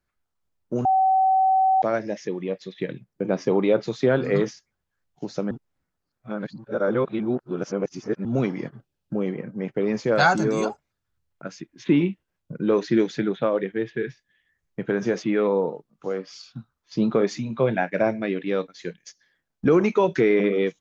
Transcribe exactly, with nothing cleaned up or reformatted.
una paga es la seguridad social. Pues la seguridad social Ujú. es justamente y el Google la hace muy bien, muy bien. Mi experiencia ¿Te ha has atendido? sido así. Sí, lo, sí lo, sí lo he usado varias veces. Mi experiencia ha sido, pues, cinco de cinco en la gran mayoría de ocasiones. Lo único que